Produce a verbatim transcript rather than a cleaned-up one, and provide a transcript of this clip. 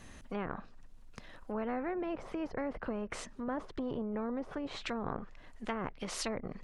Now, whatever makes these earthquakes must be enormously strong, that is certain.